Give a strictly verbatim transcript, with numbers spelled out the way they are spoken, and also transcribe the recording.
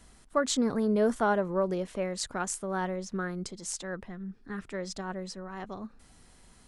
Fortunately, no thought of worldly affairs crossed the latter's mind to disturb him after his daughter's arrival.